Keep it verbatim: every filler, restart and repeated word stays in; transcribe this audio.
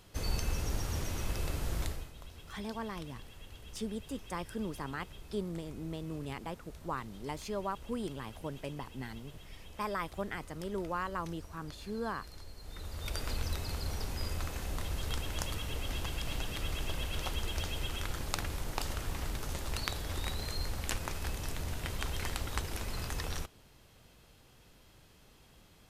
เขาเรียกว่าอะไรอ่ะชีวิตจิตใจคือหนูสามารถกินเมนูเนี้ยได้ทุกวันและเชื่อว่าผู้หญิงหลายคนเป็นแบบนั้นแต่หลายคนอาจจะไม่รู้ว่าเรามีความเชื่อ